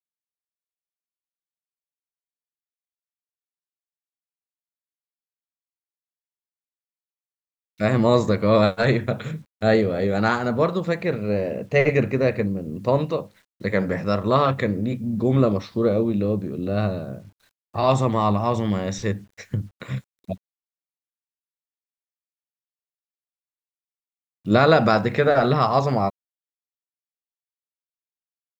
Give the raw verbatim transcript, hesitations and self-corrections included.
فاهم قصدك، اه ايوه. ايوه ايوه، انا انا برضو فاكر آه، تاجر كده كان من طنطا، اللي كان بيحضر لها كان ليه جمله مشهوره قوي اللي هو بيقول لها: عظمه على عظمه يا ست. لا لا، بعد كده قال لها عظمه على.